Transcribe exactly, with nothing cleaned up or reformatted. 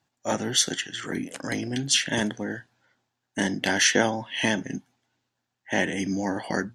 Others, such as Raymond Chandler and Dashiell Hammett, had a more hard